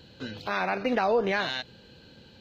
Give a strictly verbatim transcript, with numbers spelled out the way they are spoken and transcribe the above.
อ่าร้านติ้งเดาเนี้ย